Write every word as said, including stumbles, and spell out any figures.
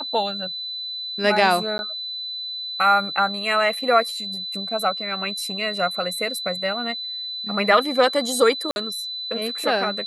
raposa. Mas Legal. ah, a, a minha, ela é filhote de, de um casal que a minha mãe tinha, já faleceram, os pais dela, né? A mãe Uhum. dela viveu até dezoito anos. Eu fico Eita. chocada.